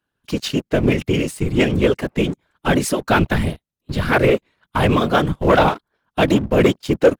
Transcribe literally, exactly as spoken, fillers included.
ᱠᱤᱪᱷᱤ Tamil TV serial ᱧᱮᱞ ᱠᱟᱛᱮᱧ ᱟᱹᱲᱤᱥᱚᱜ ᱠᱟᱱ ᱛᱟᱦᱮᱸ ᱡᱟᱦᱟᱸᱨᱮ ᱟᱭᱢᱟ ᱜᱟᱱ ᱦᱚᱲᱟᱜ ᱟᱹᱰᱤ ᱵᱟᱹᱲᱤᱡ ᱪᱤᱛᱟᱹᱨ